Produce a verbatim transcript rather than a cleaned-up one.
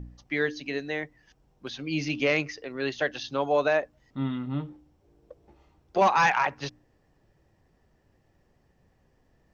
spirits to get in there with some easy ganks and really start to snowball that. Mm-hmm. Well, I, I just